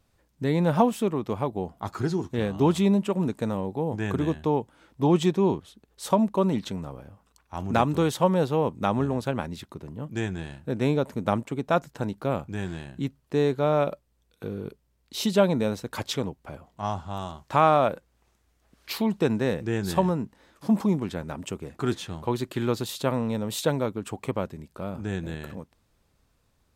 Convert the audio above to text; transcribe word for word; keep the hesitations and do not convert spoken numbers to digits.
내기는 하우스로도 하고. 아, 그래서 그렇구나. 예, 노지는 조금 늦게 나오고 네네. 그리고 또 노지도 섬권은 일찍 나와요. 아무래도. 남도의 섬에서 나물 농사를 많이 짓거든요. 네네. 냉이 같은 거 남쪽이 따뜻하니까 네네. 이때가 어, 시장에 내놨을 때 가치가 높아요. 아하. 다 추울 때인데 네네. 섬은 훈풍이 불잖아요. 남쪽에. 그렇죠. 거기서 길러서 시장에 나면 시장 가격을 좋게 받으니까. 네네. 네, 그런 것.